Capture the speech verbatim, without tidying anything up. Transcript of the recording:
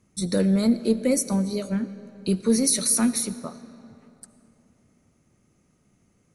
du dolmen épaisse d'environ est posée sur cinq supports.